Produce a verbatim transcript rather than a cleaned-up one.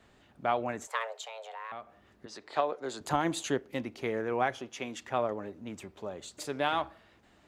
about when it's time to change it out. There's a color, there's a time strip indicator that will actually change color when it needs replaced. So now